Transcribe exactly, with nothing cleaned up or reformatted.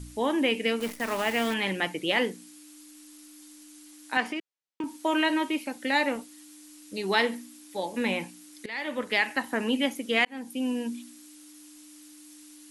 Conde, creo que se robaron el material. Así por la noticia, claro. Igual fome. Claro, porque hartas familias se quedaron sin